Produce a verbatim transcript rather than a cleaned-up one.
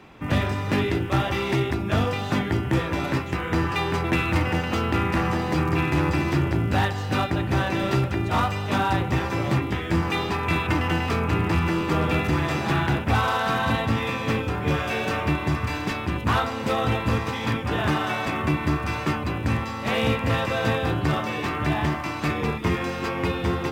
Everybody knows you've been untrue. That's not the kind of talk I hear from you. But when I find you, girl, I'm gonna put you down. Ain't never coming back to you.